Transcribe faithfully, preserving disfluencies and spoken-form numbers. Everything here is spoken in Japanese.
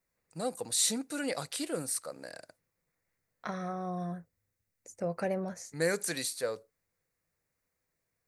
なんかもうシンプルに飽きるんすかね。あー、ちょっとわかります。目移りしちゃう。